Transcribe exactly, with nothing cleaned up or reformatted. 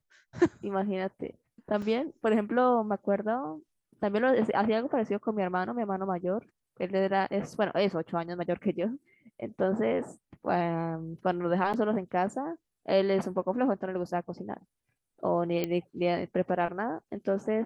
Imagínate. También, por ejemplo, me acuerdo, también lo, hacía algo parecido con mi hermano, mi hermano mayor. Él era, es, bueno, es ocho años mayor que yo. Entonces, cuan- cuando nos dejaban solos en casa, él es un poco flojo, entonces no le gustaba cocinar o ni, ni- ni preparar nada. Entonces,